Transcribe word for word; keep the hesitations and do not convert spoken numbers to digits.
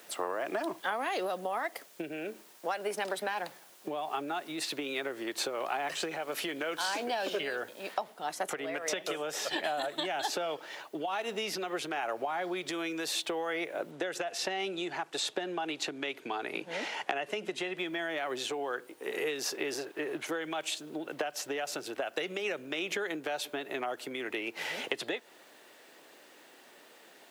That's where we're at now. All right. Well, Mark, mm-hmm. why do these numbers matter? Well, I'm not used to being interviewed, so I actually have a few notes I know, here. You, you, oh, gosh, that's pretty hilarious. Meticulous. uh, yeah, so why do these numbers matter? Why are we doing this story? Uh, there's that saying, you have to spend money to make money. Mm-hmm. And I think the J W Marriott Resort is, is, is very much, that's the essence of that. They made a major investment in our community. Mm-hmm. It's a big